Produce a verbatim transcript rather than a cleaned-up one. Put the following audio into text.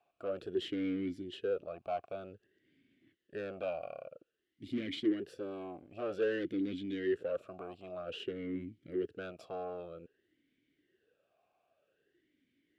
going to the shoes and shit, like, back then. And, uh, he actually went to, he was there at the legendary Far From Breaking last show with Mental, and